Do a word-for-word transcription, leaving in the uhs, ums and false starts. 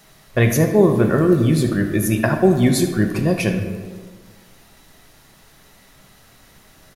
An example of an early user group is the Apple User Group Connection.